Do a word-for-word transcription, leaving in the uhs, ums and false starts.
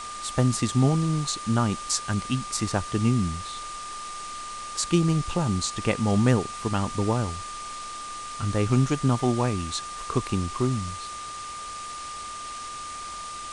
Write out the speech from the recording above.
spends his mornings, nights and eats his afternoons scheming plans to get more milk from out the well, and a hundred novel ways of cooking prunes.